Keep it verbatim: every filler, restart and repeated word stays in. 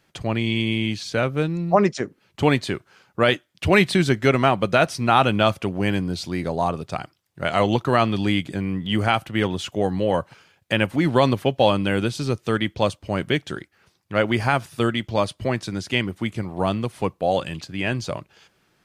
twenty-seven? twenty-two. twenty-two, right? twenty-two is a good amount, but that's not enough to win in this league a lot of the time. Right? I'll look around the league, and you have to be able to score more. And if we run the football in there, this is a thirty-plus point victory. Right? We have thirty-plus points in this game if we can run the football into the end zone.